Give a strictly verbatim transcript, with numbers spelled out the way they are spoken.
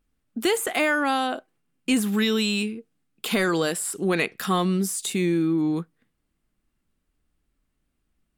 this era is really careless when it comes to